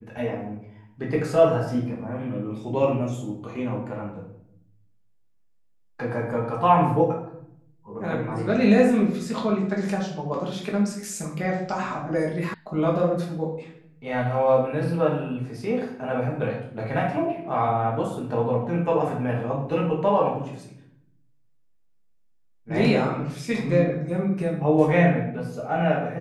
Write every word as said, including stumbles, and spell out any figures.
بت- يعني بتكسرها سيكه، فاهم؟ الخضار نفسه والطحينه والكلام ده، ك ك ك- كطعم في بقك، هو انا بيختلف بالنسبه عليه. لي لازم الفسيخ هو اللي يتاكل كده، عشان ما بقدرش كده امسك السمكيه افتحها ولا الريحه كلها ضربت في بقي. يعني هو بالنسبه للفسيخ انا بحب ريحته، لكن اكله آه بص، انت لو ضربتني طلقه في دماغي هتضرب بالطلقه ما اكلش فسيخ، مع ليه يا ان عم؟ الفسيخ جامد جامد جامد. هو جامد، بس انا بحس